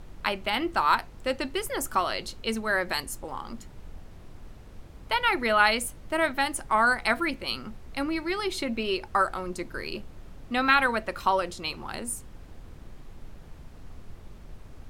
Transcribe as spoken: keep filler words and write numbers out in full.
I then thought that the business college is where events belonged. Then I realized that events are everything, and we really should be our own degree, no matter what the college name was.